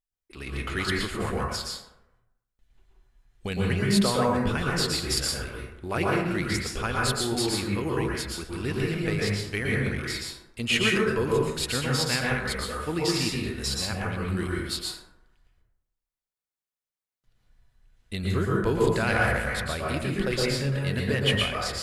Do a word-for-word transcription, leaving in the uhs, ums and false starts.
Increased performance. When, when reinstalling the pilot sleeve assembly, lightly grease the pilot spool sleeve O-rings with lithium-based bearing grease. Ensure that both external snap rings are fully seated in the snap ring grooves. Invert both diaphragms by either placing them in a bench vise